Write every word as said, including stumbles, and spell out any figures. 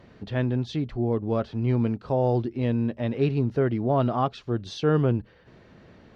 tendency toward what Newman called in an eighteen thirty-one Oxford sermon